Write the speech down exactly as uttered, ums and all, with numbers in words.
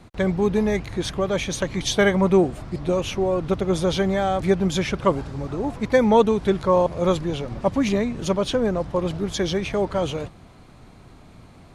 Ten budynek składa się z takich czterech modułów i doszło do tego zdarzenia w jednym ze środkowych tych modułów i ten moduł tylko rozbierzemy. A później zobaczymy no, po rozbiórce, jeżeli się okaże,